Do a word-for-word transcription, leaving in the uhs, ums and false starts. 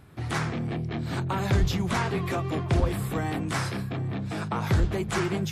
I heard you had a couple boyfriends. I heard they didn't